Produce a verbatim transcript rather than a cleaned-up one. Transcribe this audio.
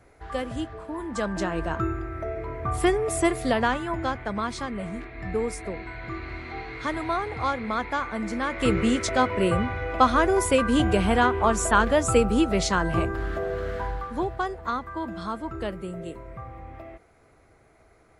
कर ही खून जम जाएगा। फिल्म सिर्फ लड़ाइयों का तमाशा नहीं दोस्तों, हनुमान और माता अंजना के बीच का प्रेम पहाड़ों से भी गहरा और सागर से भी विशाल है। वो पल आपको भावुक कर देंगे।